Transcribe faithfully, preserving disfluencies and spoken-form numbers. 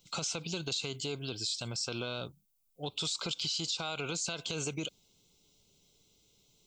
kasabilir de şey diyebiliriz işte mesela otuz kırk kişiyi çağırırız. Herkes de bir